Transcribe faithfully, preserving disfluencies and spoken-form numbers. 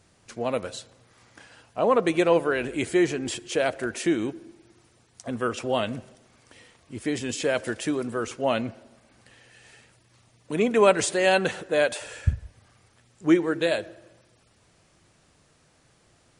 one of us. I want to begin over in Ephesians chapter two and verse one. Ephesians chapter two and verse one. We need to understand that we were dead.